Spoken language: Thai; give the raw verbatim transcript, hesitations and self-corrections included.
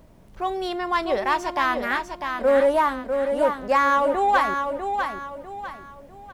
พรุ่งนี้เป็นวันหยุดราชการนะรู้หรือยังหยุดยาวด้วย